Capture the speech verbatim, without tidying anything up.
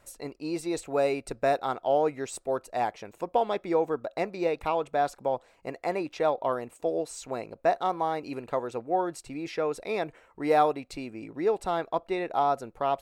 and easiest way to bet on all your sports action. Football might be over, but N B A, college basketball, and N H L are in full swing. BetOnline even covers awards, T V shows, and reality T V. Real-time updated odds and props